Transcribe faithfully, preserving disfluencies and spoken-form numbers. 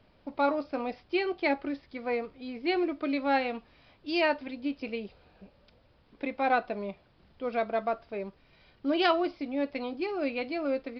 купоросом и стенки опрыскиваем, и землю поливаем, и от вредителей препаратами тоже обрабатываем. Но я осенью это не делаю, я делаю это